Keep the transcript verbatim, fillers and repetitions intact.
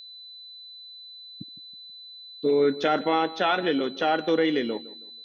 तो चार पाँच, चार ले लो, चार तोरई ले लो।